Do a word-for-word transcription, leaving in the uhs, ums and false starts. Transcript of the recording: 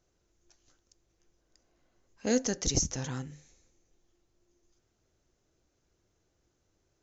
этот ресторан